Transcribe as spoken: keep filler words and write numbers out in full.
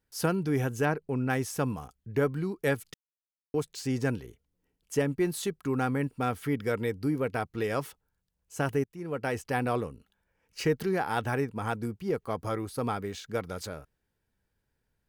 सन् दुई हजार उन्नाइससम्म डब्ल्युएफटी पोस्टसिजनले च्याम्पियनसिप टुर्नामेन्टमा फिड गर्ने दुईवटा प्लेअफ साथै तिनवटा स्ट्यान्डअलोन, क्षेत्रीय आधारित महाद्वीपीय कपहरू समावेश गर्दछ।